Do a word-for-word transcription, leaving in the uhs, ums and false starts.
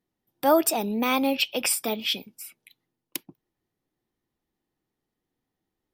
Build and manage extensions.